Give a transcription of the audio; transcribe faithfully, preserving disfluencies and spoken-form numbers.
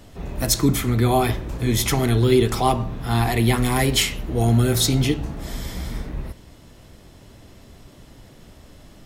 That's good from a guy who's trying to lead a club uh, at a young age while Murph's injured.